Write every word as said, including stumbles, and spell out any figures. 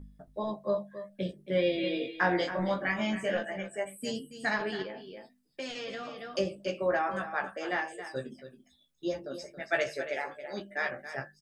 tampoco. Este, hablé con otra agencia, la otra agencia sí sabía, pero este, cobraban aparte de la asesoría. Y entonces me pareció que era muy caro, o sea,